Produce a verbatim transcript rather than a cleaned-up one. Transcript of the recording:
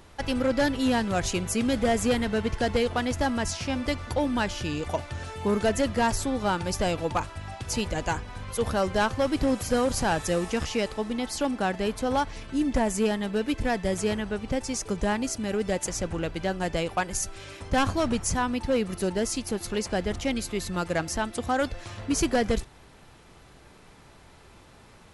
პატიმროდან იანვარში მძიმე დაზიანებებით გადაიყვანეს და მას შემდეგ კომაში იყო. გორგაძე გასულ ღამეს დაიღუპა. ციტატა: წუხელ დაახლოებით ოცდაორ საათზე ოჯახში ატყობინებს, რომ გარდაიცვალა იმ დაზიანებებით, რა დაზიანებებითაც ის გლდანის მერვე დაწესებულებიდან გადაიყვანეს. დაახლოებით სამი თვე იბრძოდა სიცოცხლის გადარჩენისთვის, მაგრამ სამწუხაროდ მისი გადარჩენა